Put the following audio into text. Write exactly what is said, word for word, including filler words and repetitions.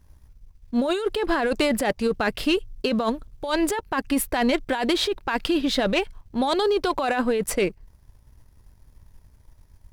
ময়ূরকে ভারতের জাতীয় পাখি এবং পঞ্জাব, পাকিস্তানের প্রাদেশিক পাখি হিসাবে মনোনীত করা হয়েছে।